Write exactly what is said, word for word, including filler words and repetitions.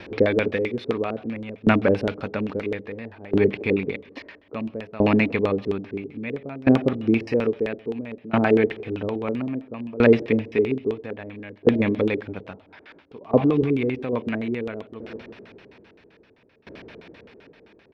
क्या करते हैं कि शुरुआत में ही अपना पैसा ख़त्म कर लेते हैं हाई बेट खेल के। कम पैसा होने के बावजूद भी मेरे पास यहाँ पर बीस हज़ार रुपया, तो मैं इतना हाई बेट खेल रहा हूँ, वरना मैं कम वाला स्पिन से ही दो से ढाई मिनट तक गेम प्ले करता। तो आप लोग भी यही सब अपनाइए अगर आप लोग